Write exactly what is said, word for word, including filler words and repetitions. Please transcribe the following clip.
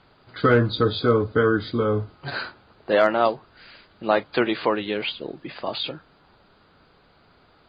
Trains are so very slow. They are now. In like thirty, forty years, they'll be faster.